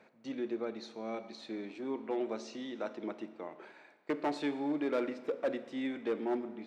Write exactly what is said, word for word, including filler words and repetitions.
dit le débat du soir de ce jour, dont voici la thématique. Que pensez-vous de la liste additive des membres du